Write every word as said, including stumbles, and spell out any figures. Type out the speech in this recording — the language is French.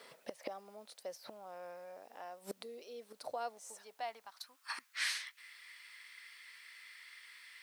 Parce qu'à un moment, de toute façon, euh, à vous deux et vous trois, vous ne pouviez pas aller partout.